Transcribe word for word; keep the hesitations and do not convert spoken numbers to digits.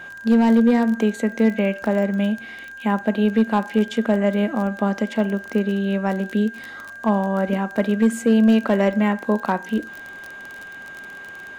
ये वाली भी आप देख सकते हो रेड कलर में, यहाँ पर ये भी काफ़ी अच्छी कलर है और बहुत अच्छा लुक दे रही है ये वाली भी। और यहाँ पर ये भी सेम है कलर में आपको काफ़ी